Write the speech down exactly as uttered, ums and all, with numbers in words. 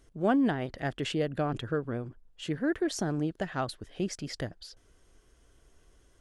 One night, after she had gone to her room, she heard her son leave the house with hasty steps.